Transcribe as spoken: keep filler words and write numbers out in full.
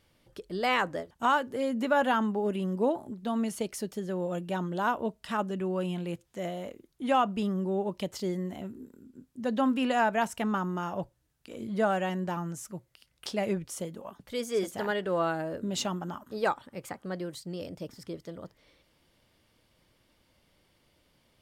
Läder. Ja, det var Rambo och Ringo. De är sex och tio år gamla och hade då enligt eh, ja, Bingo och Katrin, eh, de ville överraska mamma och göra en dans och klä ut sig då. Precis, de hade då med Sean Banan. Ja, exakt. De hade gjort sin egen text och skrivit en låt.